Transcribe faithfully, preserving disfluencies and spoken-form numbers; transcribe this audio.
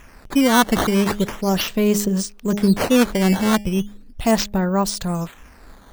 Preoccupied with flushed faces, looking cheerful and happy, passed by Rostov.